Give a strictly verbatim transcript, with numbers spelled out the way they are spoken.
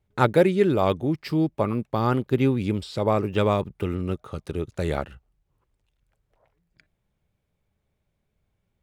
اگر یہِ لاگوٗ چھُ، پنُن پان کٔرِو یِم سوال جواب تُلنہٕ خٲطرٕ تیار۔